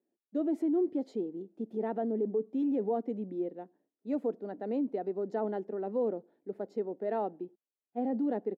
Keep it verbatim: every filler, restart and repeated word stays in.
dove se non piacevi ti tiravano le bottiglie vuote di birra. Io fortunatamente avevo già un altro lavoro, lo facevo per hobby. Era dura per